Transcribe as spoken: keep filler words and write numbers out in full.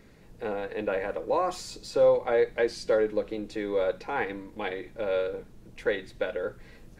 uh, and I had a loss, so I, I started looking to uh, time my uh, trades better.